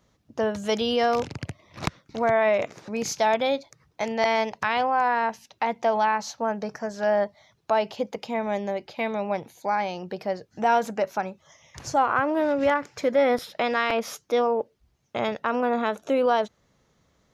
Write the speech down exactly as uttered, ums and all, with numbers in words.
the video where I restarted, and then I laughed at the last one because the bike hit the camera and the camera went flying, because that was a bit funny. So I'm gonna react to this, and I still, and I'm gonna have three lives.